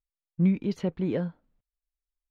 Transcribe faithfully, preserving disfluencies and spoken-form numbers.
Nyetableret